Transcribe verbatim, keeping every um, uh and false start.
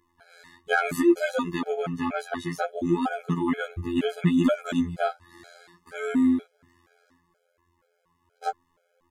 양승태 전 대법원장을 사실상 옹호하는 글을 올렸는데 이래서는 이런 글입니다. 그